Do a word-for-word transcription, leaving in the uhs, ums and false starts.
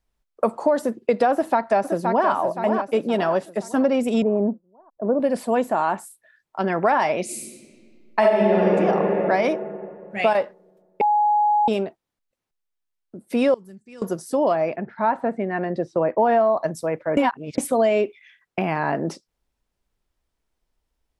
of course, it, it does affect us as well. And it, you know, if, if somebody's eating a little bit of soy sauce on their rice, I mean, no big deal, right? Right. But eating fields and fields of soy and processing them into soy oil and soy protein, yeah. isolate and